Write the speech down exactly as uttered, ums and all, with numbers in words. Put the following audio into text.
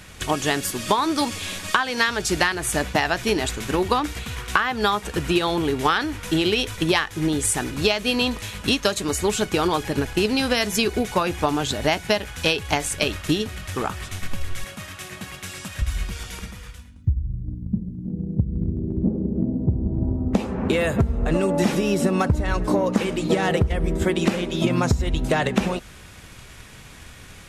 o Jamesu Bondu, ali nama će danas pevati nešto drugo. I'm not the only one ili Ja nisam jedini, i to ćemo slušati onu alternativniju verziju u kojoj pomaže reper A S A P Rocky. Yeah, a new disease in my town called idiotic. Every pretty lady in my city got it point.